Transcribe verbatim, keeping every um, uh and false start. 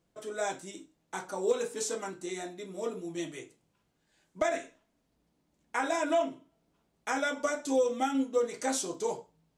tulati aka wole fesamante yandi mol mumembe bare ala non ala bato mangdo ni kasoto